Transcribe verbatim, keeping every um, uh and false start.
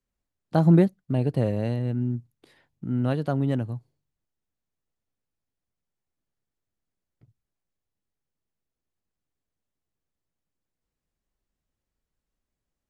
Tao không biết, mày có thể ừm, nói cho tao nguyên nhân được không?